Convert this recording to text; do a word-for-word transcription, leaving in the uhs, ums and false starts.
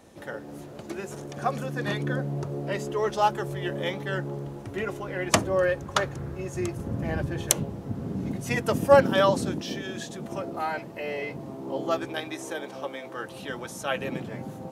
Anchor. So this comes with an anchor, a storage locker for your anchor. Beautiful area to store it, quick, easy, and efficient. You can see at the front, I also choose to put on a eleven ninety-seven Humminbird here with side imaging.